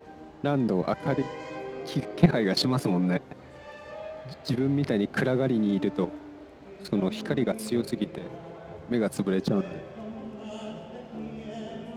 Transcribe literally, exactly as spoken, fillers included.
何度明るい気気配がしますもんね。自分みたいに暗がりにいると、その光が強すぎて目が潰れちゃうので。